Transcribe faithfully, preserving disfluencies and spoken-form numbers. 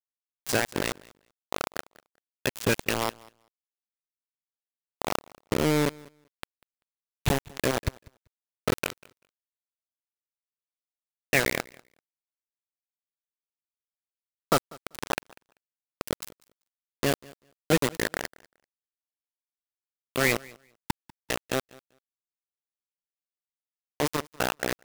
Exactly. There we go. Yep. Three.